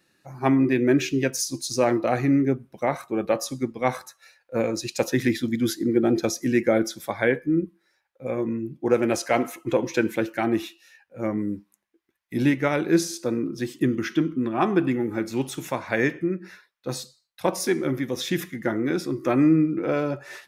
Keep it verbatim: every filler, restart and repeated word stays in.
haben den Menschen jetzt sozusagen dahin gebracht oder dazu gebracht, äh, sich tatsächlich, so wie du es eben genannt hast, illegal zu verhalten. Ähm, oder wenn das gar, unter Umständen vielleicht gar nicht ähm, illegal ist, dann sich in bestimmten Rahmenbedingungen halt so zu verhalten, dass trotzdem irgendwie was schiefgegangen ist und dann äh,